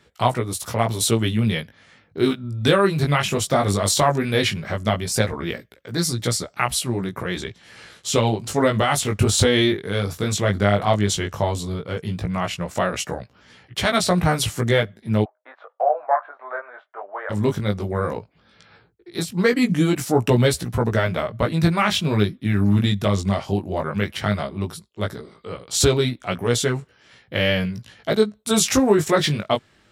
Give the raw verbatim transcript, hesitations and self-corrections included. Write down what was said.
after the collapse of the Soviet Union, uh, their international status as sovereign nation have not been settled yet. This is just absolutely crazy. So for the ambassador to say uh, things like that obviously causes an international firestorm. China sometimes forget, you know, its own Marxist-Leninist way of looking at the world. It's maybe good for domestic propaganda, but internationally, it really does not hold water, make China look like a, a silly, aggressive, and, and it's true reflection of